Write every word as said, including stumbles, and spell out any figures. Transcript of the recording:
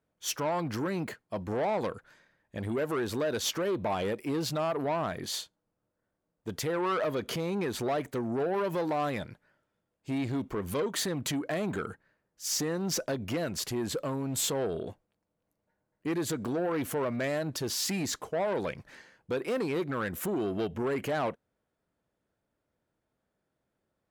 Strong drink a brawler, and whoever is led astray by it is not wise. The terror of a king is like the roar of a lion. He who provokes him to anger sins against his own soul. It is a glory for a man to cease quarreling, but any ignorant fool will break out